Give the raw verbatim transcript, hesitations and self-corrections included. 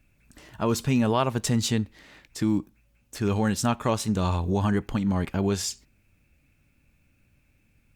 I was paying a lot of attention to to the Hornets not crossing the one hundred point mark. I was